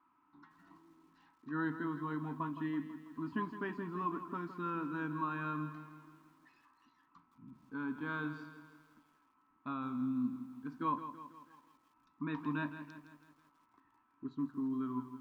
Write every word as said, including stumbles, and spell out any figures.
Yuri feels way more punchy. The string spacing is a little bit closer than my um, uh, jazz. Um, it's got maple neck with some cool little